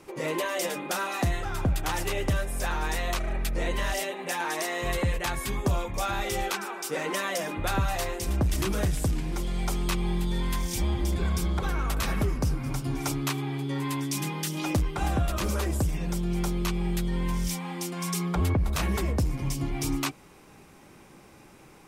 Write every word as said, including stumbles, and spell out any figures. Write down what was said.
Denya yemba eh, ade dansa eh, denya yenda eh, dasu okwaye, denya yemba eh, numesu.